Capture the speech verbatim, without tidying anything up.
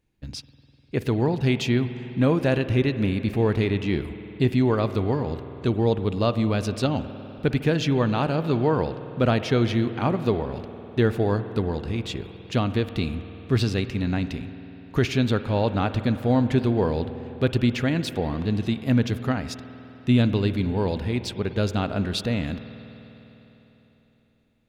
If the world hates you, know that it hated me before it hated you. If you were of the world, the world would love you as its own. But because you are not of the world, but I chose you out of the world, therefore the world hates you. John fifteen, verses eighteen and nineteen. Christians are called not to conform to the world, but to be transformed into the image of Christ. The unbelieving world hates what it does not understand